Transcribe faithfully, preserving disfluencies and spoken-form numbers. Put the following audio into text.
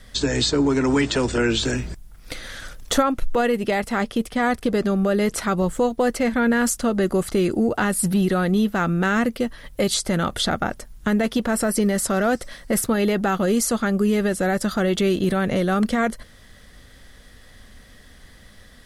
So we're going to wait till Thursday. ترامپ بار دیگر تاکید کرد که به دنبال توافق با تهران است تا به گفته او از ویرانی و مرگ اجتناب شود. اندکی پس از این اظهارات، اسماعیل بقایی سخنگوی وزارت خارجه ایران اعلام کرد